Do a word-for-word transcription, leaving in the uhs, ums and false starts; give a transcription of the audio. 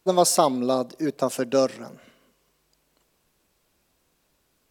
Den var samlad utanför dörren.